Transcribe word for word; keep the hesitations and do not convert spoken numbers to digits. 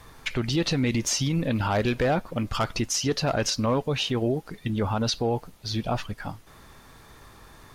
studierte Medizin in Heidelberg und praktizierte als Neurochirurg in Johannesburg, Südafrika.